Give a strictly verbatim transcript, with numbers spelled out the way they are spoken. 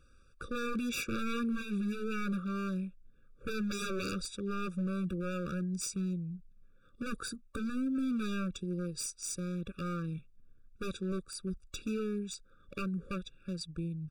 Cloudy shrine my view on high, where my lost love may dwell unseen, looks gloomy now to this sad eye, that looks with tears on what has been.